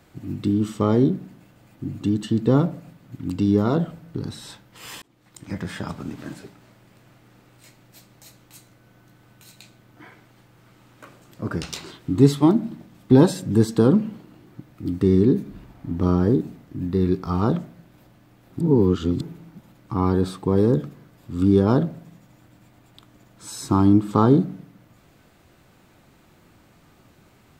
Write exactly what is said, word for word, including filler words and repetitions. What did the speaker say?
D phi D theta D R plus let us sharpen the pencil. Okay, this one plus this term del by del r or r square vr sin phi